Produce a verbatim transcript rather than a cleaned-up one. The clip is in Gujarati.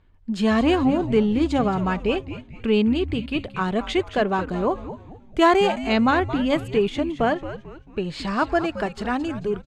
જ્યારે હું દિલ્હી જવા માટે ટ્રેનની ટિકિટ આરક્ષિત કરવા ગયો ત્યારે M R T S station પર પેશાબ અને કચરાની દુર્ગંધ